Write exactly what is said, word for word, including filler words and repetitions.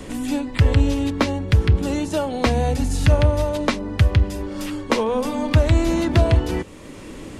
You're creeping, please don't let it show. Oh,